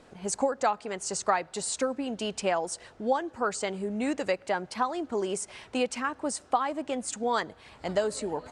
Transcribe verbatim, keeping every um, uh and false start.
His court documents describe disturbing details. One person who knew the victim telling police the attack was five against one, and those who were